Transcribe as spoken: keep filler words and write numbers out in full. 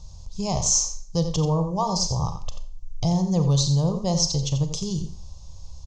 Yes, the door was locked, and there was no vestige of a key.